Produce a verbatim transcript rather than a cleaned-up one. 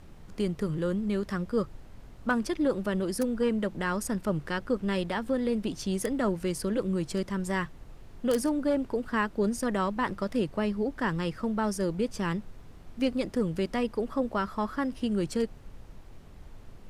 tiền thưởng lớn nếu thắng cược. Bằng chất lượng và nội dung game độc đáo, sản phẩm cá cược này đã vươn lên vị trí dẫn đầu về số lượng người chơi tham gia. Nội dung game cũng khá cuốn, do đó bạn có thể quay hũ cả ngày không bao giờ biết chán. Việc nhận thưởng về tay cũng không quá khó khăn khi người chơi